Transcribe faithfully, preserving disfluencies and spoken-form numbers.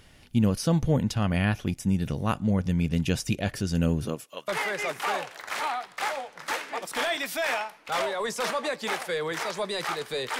You know, at some point in time, athletes needed a lot more than me than just the X's and O's of... of ça le fait, ça le fait. Parce que là, il est fait, hein? Ah oui, ah oui, ça je vois bien qu'il est fait, oui, ça je vois bien qu'il est fait.